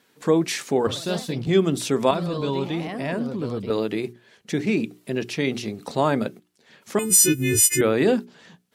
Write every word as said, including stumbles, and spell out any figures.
approach for assessing human survivability and livability to heat in a changing climate. From Sydney, Australia,